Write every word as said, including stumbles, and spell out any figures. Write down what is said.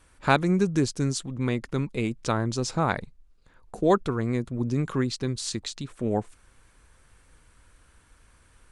Having the distance would make them eight times as high. Quartering it would increase them sixty-four.